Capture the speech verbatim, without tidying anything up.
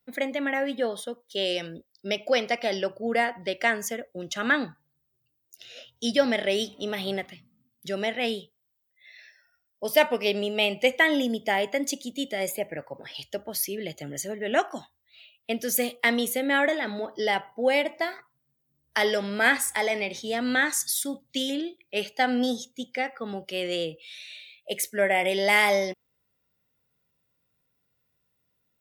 un frente maravilloso que me cuenta que a él lo cura de cáncer un chamán. Y yo me reí, imagínate, yo me reí. O sea, porque mi mente es tan limitada y tan chiquitita, decía, pero ¿cómo es esto posible? Este hombre se volvió loco. Entonces, a mí se me abre la, la puerta a lo más, a la energía más sutil, esta mística como que de explorar el alma.